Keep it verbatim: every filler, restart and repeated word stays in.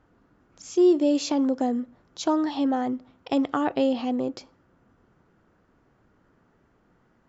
Se Ve Shanmugam, Chong Heman, and R A Hamid.